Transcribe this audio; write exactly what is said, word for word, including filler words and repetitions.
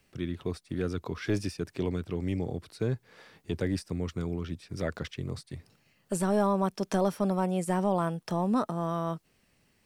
pri rýchlosti viac ako šesťdesiat kilometrov mimo obce je takisto možné uložiť zákaz činnosti. Zaujalo ma to telefonovanie za volantom.